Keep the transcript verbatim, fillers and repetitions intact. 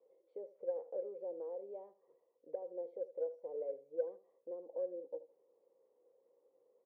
Siostra Róża Maria, dawna siostra Salezja, nam o nim opowiedziała.